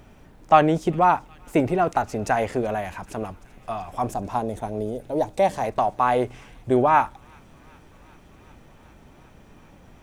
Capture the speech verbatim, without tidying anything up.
ตอนนี้คิดว่าสิ่งที่เราตัดสินใจคืออะไรครับสำหรับความสัมพันธ์ในครั้งนี้เราอยากแก้ไขต่อไปหรือว่า